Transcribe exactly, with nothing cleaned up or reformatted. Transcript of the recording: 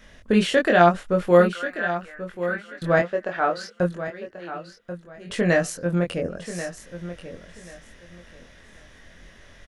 But he shook it off before he shook it off before his wife at the house of wife at the house of patroness of Michaelis.